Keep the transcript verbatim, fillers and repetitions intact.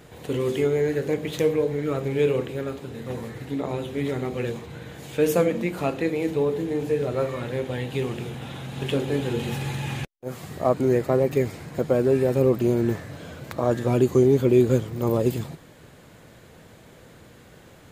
तो रोटी वगैरह जाता है, पिछले ब्लॉग में भी आदमी ने रोटियाँ लाता देखा होगा, लेकिन आज भी जाना पड़ेगा। वैसे हम इतनी खाते नहीं, दो तीन दिन से ज़्यादा खा रहे हैं भाई की रोटियाँ, तो चलते हैं जल्दी से। आपने देखा था कि मैं पैदल गया था रोटियाँ लेने, आज गाड़ी कोई नहीं खड़ी घर ना भाई के।